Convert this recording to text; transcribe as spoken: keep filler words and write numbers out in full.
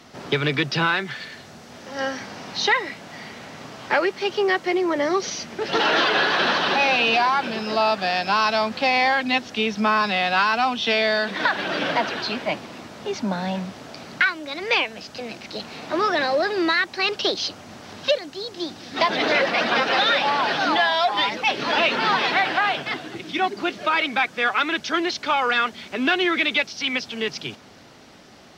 You having a good time? Uh, sure. Are we picking up anyone else? Hey, I'm in love and I don't care. Nitsky's mine and I don't share. That's what you think. He's mine. I'm gonna marry Mister Nitsky, and we're gonna live in my plantation. Fiddle-dee-dee. That's what you think. That's mine. No. Hey, hey, hey, hey. If you don't quit fighting back there, I'm gonna turn this car around, and none of you are gonna get to see Mister Nitsky.